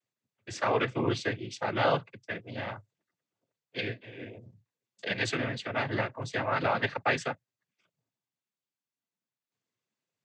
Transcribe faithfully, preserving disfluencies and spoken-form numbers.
el sabor dulce y salado que tenía. Eh, eh, en eso le mencionas la, ¿cómo se llama? La bandeja paisa.